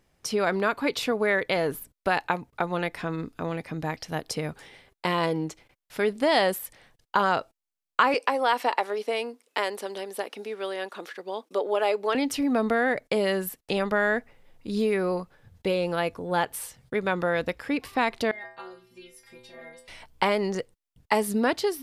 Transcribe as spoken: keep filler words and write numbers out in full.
too. I'm not quite sure where it is, but I, I want to come. I want to come back to that too. And for this, uh, I I laugh at everything, and sometimes that can be really uncomfortable. But what I wanted to remember is Amber, you being like, let's remember the creep factor of these creatures. And as much as